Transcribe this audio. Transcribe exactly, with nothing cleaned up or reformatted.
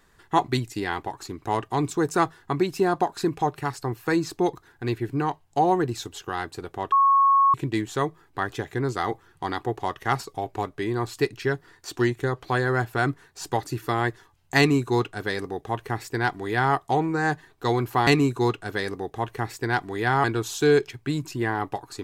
Hot B T R Boxing Pod on Twitter and B T R Boxing Podcast on Facebook. And if you've not already subscribed to the podcast, you can do so by checking us out on Apple Podcasts or Podbean or Stitcher, Spreaker, Player F M, Spotify, any good available podcasting app. We are on there. Go and find any good available podcasting app. We are and search B T R Boxing